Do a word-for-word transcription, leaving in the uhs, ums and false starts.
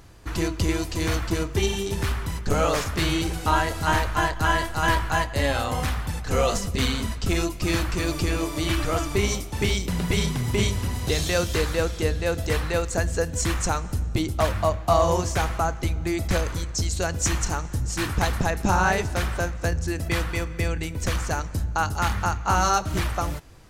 Q Q Q Q B Cross B I I I I I I L Cross B Q Q Q Q B Cross B B B B 点六点六点六点六产生磁场 B O O O 沙发定律可以计算磁场是拍拍拍分分分子谬谬谬零乘上啊啊啊啊平方